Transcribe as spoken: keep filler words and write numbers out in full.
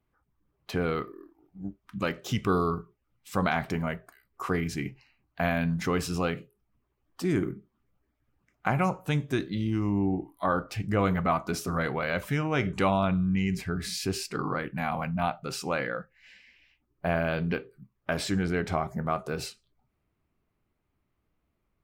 to like keep her from acting like crazy. And Joyce is like, dude, I don't think that you are t- going about this the right way. I feel like Dawn needs her sister right now and not the Slayer. And as soon as they're talking about this,